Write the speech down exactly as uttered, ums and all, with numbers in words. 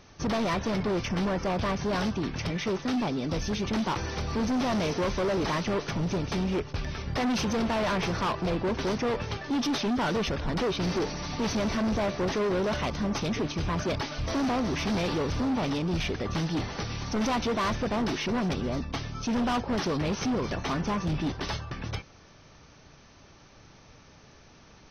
西班牙舰队沉没在大西洋底沉睡三百年的稀世珍宝，如今在美国佛罗里达州重见天日。当地时间八月二十号，美国佛州一支寻宝猎手团队宣布，日前他们在佛州维罗海滩浅水区发现三百五十枚有三百年历史的金币，总价值达四百五十万美元，其中包括九枚稀有的皇家金币。